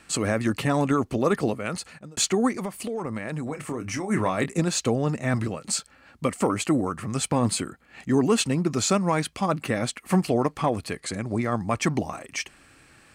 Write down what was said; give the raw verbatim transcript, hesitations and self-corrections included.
So have your calendar of political events and the story of a Florida man who went for a joyride in a stolen ambulance. But first, a word from the sponsor. You're listening to the Sunrise Podcast from Florida Politics, and we are much obliged.